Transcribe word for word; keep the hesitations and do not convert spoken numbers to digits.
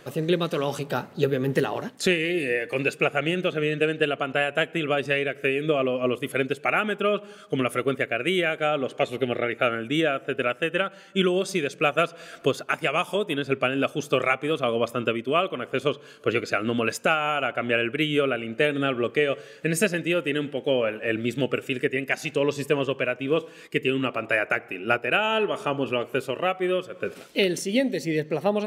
climatológica y obviamente la hora. Sí, eh, con desplazamientos, evidentemente en la pantalla táctil vais a ir accediendo a, lo, a los diferentes parámetros, como la frecuencia cardíaca, los pasos que hemos realizado en el día, etcétera, etcétera. Y luego si desplazas pues hacia abajo tienes el panel de ajustes rápidos, algo bastante habitual, con accesos, pues yo que sé, al no molestar, a cambiar el brillo, la linterna, el bloqueo. En este sentido tiene un poco el, el mismo perfil que tienen casi todos los sistemas operativos que tienen una pantalla táctil. Lateral, bajamos los accesos rápidos, etcétera. El siguiente, si desplazamos